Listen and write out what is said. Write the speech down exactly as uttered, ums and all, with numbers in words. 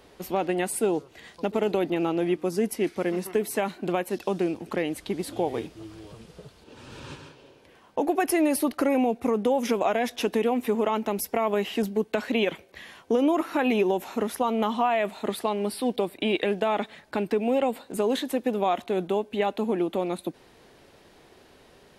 зведення сил. Напередодні на нові позиції перемістився двадцять один український військовий. Окупаційний суд Криму продовжив арешт чотирьом фігурантам справи Хізбут Тахрір. Ленур Халілов, Руслан Нагаєв, Руслан Месутов і Ельдар Кантемиров залишаться під вартою до п'ятого лютого наступного.